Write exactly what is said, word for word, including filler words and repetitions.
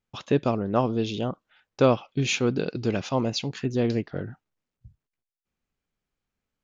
Porté par le Norvégien Thor Hushovd de la formation Crédit Agricole.